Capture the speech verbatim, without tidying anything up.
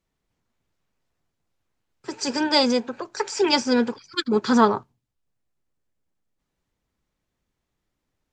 그치. 근데 이제 또 똑같이 생겼으면 또 구분 못 하잖아.